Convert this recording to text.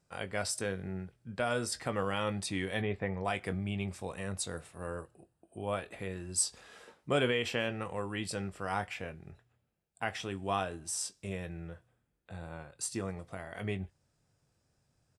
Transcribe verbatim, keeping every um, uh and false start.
Augustine does come around to anything like a meaningful answer for what his motivation or reason for action actually was in uh, stealing the player. I mean,